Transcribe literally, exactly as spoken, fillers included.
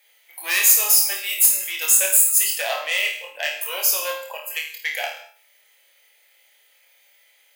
Guesos-Milizen widersetzten sich der Armee und ein größerer Konflikt begann.